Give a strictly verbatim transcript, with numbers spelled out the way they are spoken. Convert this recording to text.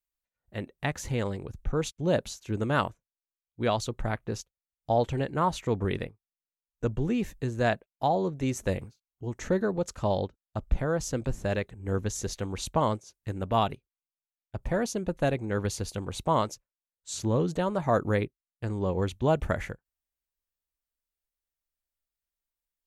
and exhaling with pursed lips through the mouth. We also practiced alternate nostril breathing. The belief is that all of these things will trigger what's called a parasympathetic nervous system response in the body. A parasympathetic nervous system response slows down the heart rate and lowers blood pressure.